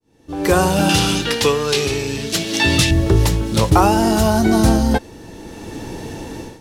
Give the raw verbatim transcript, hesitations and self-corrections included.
Как поэт, но она